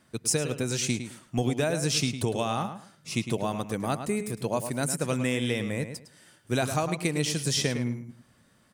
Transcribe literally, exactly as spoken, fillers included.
יוצרת איזושהי, מורידה איזושהי תורה, שהיא תורה מתמטית ותורה פיננסית, אבל נעלמת, ולאחר מכן יש איזה שהם